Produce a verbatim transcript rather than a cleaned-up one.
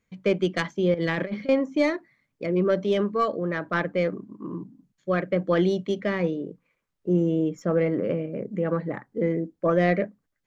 estética así de la regencia y al mismo tiempo una parte fuerte política y, y sobre el, eh, digamos, la, el poder